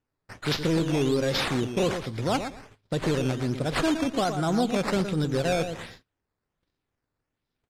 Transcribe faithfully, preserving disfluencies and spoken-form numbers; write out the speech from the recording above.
За справедливую Россию просто два, потерян один процент, и по одному проценту набирают